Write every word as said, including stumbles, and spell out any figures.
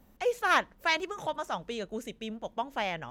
ไอสัตว์แฟนที่เพิ่งคบมาสองปีกับกูสิบปีมึงปกป้องแฟนเหรอ